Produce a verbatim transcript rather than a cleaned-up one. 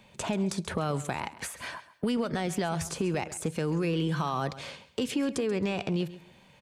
ten to twelve reps. We want those last two reps to feel really hard. If you're doing it and you've